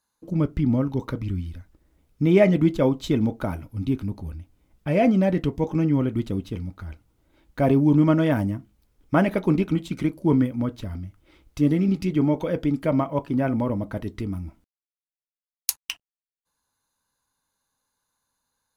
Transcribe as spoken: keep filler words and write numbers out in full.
kuma pi molgo kabiro ira. Ne yanya dweche auchiel mokalo, ondiek nokone. Ayanyi nade to pok nonyuole dweche auchiel mokalo. Kare wuonwa manoyanya, mane kaka ondiek nochikre kuome mochame. Tiende ni nitie jomoko e piny kama ok inyal moro makate timang'o.